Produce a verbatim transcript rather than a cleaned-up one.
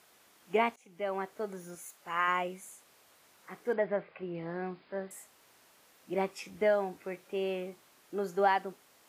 Gratidão a todos os pais, a todas as crianças. Gratidão por ter nos doado